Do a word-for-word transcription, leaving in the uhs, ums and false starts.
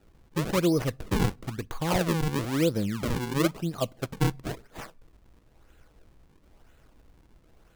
He said it was a pimp to deprive him of his living by raking up the people.